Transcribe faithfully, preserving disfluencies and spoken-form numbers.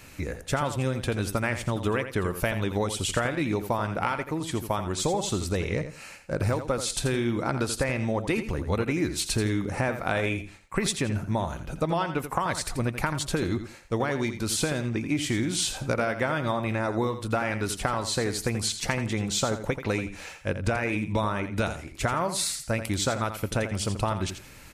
Yeah. Charles Newington is the National Director of Family Voice Australia. You'll find articles, you'll find resources there that help us to understand more deeply what it is to have a Christian mind, the mind of Christ, when it comes to the way we discern the issues that are going on in our world today, and as Charles says, things changing so quickly uh, day by day. Charles, thank you so much for taking some time to...